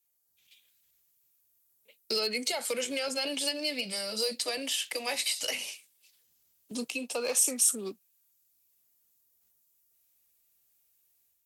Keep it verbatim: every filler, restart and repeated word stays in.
Mas eu digo já, foram os melhores anos da minha vida, os oito anos que eu mais gostei, do quinto ao décimo segundo.